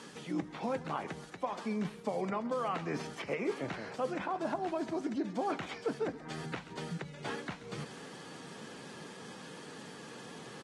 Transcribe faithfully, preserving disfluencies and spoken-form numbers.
You put my fucking phone number on this tape? I was like, how the hell am I supposed to get booked?